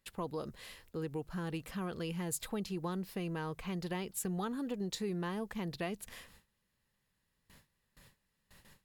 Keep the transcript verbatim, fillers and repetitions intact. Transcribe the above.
problem. The Liberal Party currently has twenty-one female candidates and one hundred two male candidates.